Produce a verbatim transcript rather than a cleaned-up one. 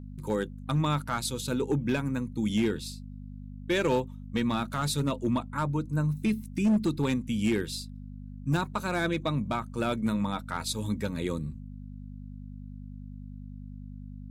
court ang mga kaso sa loob lang ng two years. Pero may mga kaso na umaabot ng fifteen to twenty years. Napakarami pang backlog ng mga kaso hanggang ngayon.